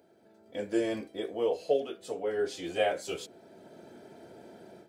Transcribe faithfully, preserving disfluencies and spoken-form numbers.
and then it will hold it to where she's at. So